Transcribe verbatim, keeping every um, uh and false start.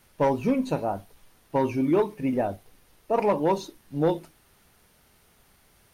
Pel juny segat, pel juliol trillat, per l'agost molt.